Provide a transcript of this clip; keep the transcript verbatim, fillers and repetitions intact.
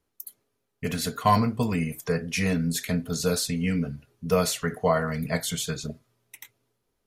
It is a common belief that jinns can possess a human, thus requiring exorcism.